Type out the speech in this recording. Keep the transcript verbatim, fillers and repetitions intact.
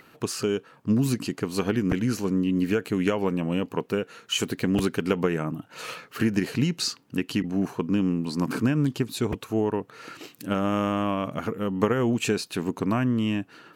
Описи музики, яке взагалі не лізло ні, ні в яке уявлення моє про те, що таке музика для баяна. Фрідріх Ліпс, який був одним з натхненників цього твору, бере участь в виконанні